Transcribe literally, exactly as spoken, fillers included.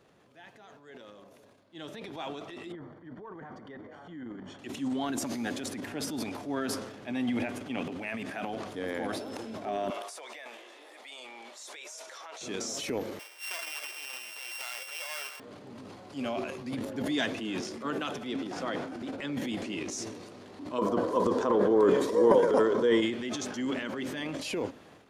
That got rid of, you know, think of, wow, your, your board would have to get huge if you wanted something that just did crystals and cores, and then you would have to, you know, the whammy pedal, yeah, of yeah. course. Um, so again, being space conscious. Sure. You know, the, the V I Ps, or not the V I Ps, sorry, the M V Ps of the of the pedal board world. They're, they they just do everything. Sure.